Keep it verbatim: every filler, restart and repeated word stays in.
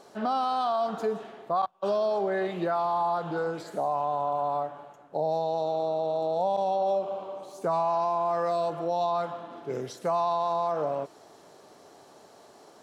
mountain, following yonder star. Oh, star of wonder, star of